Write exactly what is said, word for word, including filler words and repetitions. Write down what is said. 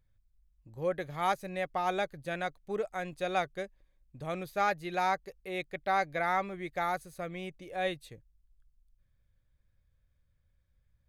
घोडघास नेपालक जनकपुर अञ्चलक धनुषा जिलाक एकटा ग्राम विकास समिति अछि।